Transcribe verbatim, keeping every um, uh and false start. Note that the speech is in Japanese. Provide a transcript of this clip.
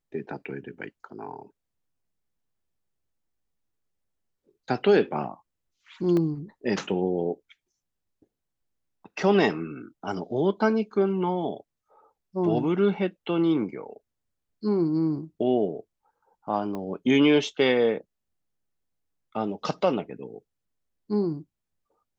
で例えればいいかな。例えば、うん、えっと、去年、あの、大谷くんのボブルヘッド人形を、うんうん、あの、輸入して、あの、買ったんだけど、うん、